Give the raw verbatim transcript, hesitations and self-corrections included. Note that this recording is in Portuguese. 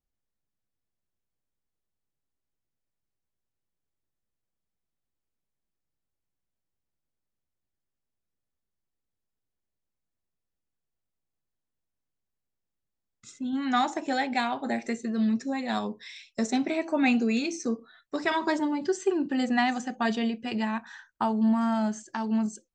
Sim, nossa, que legal, deve ter sido muito legal. Eu sempre recomendo isso porque é uma coisa muito simples, né? Você pode ali pegar algumas, algumas